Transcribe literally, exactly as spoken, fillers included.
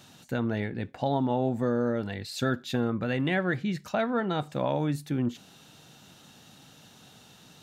them. They they pull him over and they search him, but they never. He's clever enough to always to ensure